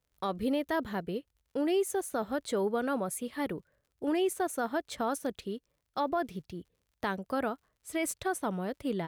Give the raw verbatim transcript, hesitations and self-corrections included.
ଅଭିନେତା ଭାବେ ଉଣେଇଶଶହ ଚଉବନ ମସିହାରୁ ଉଣେଇଶଶହ ଛଅଷଠି ଅବଧିଟି ତାଙ୍କର ଶ୍ରେଷ୍ଠ ସମୟ ଥିଲା ।